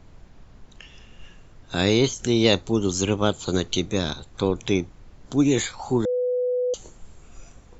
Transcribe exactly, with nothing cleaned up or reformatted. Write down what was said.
А если я буду взрываться на тебя, то ты будешь хуже?